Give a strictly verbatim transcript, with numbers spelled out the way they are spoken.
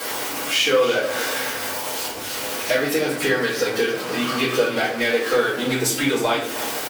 show that everything with the pyramids, like the, you can get the magnetic, or you can get the speed of light.